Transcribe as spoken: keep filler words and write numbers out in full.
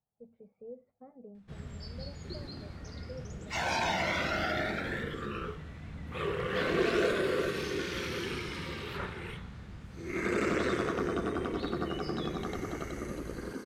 It receives funding from a number of sources, including the Federal Government.